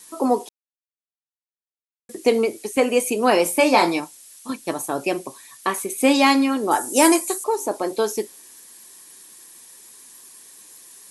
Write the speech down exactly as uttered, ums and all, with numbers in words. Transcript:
como empecé el diecinueve, seis años. ¡Ay, que ha pasado tiempo! Hace seis años no habían estas cosas, pues entonces